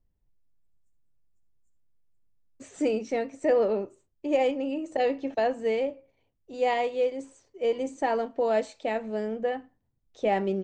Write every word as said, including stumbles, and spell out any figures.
Sim, tinham que ser loucos. E aí ninguém sabe o que fazer. E aí eles, eles falam, pô, acho que a Wanda, que é a menina.